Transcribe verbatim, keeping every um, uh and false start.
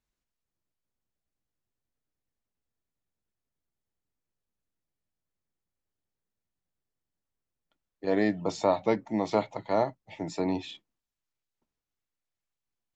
يا ريت، بس هحتاج نصيحتك، ها؟ متنسانيش.